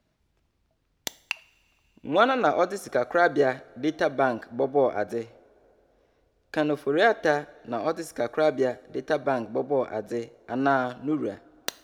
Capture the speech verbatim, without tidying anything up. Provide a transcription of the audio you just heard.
Nwana na ɔde sikakorabea data bank bɔbɔ adze. Kanoforiata na ɔde sikakorabea data bank bɔbɔ adze ana nowura.